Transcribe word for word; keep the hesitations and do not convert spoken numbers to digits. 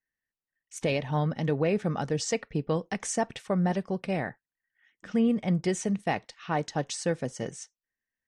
Stay at home and away from other sick people except for medical care. Clean and disinfect high-touch surfaces.